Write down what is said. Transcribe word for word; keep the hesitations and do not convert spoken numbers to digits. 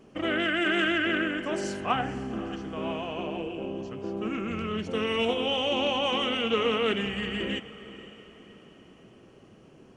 Das feindlich Lauschen durch der